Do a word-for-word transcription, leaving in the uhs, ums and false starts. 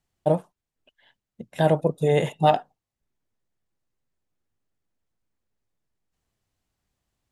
Claro, claro, porque está,